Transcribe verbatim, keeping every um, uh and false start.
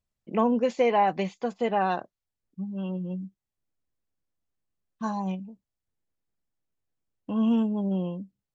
ロングセラー、ベストセラー。うん。はい。うん。